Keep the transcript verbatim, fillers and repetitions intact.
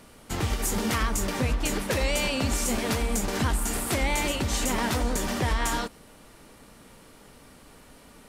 Tonight we're breaking free, sailing across the sea, traveling.